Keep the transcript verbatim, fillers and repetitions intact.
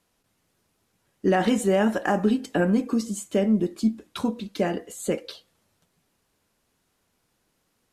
La réserve abrite un écosystème de type tropical sec.